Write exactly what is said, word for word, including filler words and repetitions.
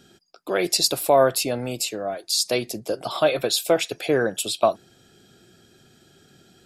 The greatest authority on meteorites stated that the height of its first appearance was about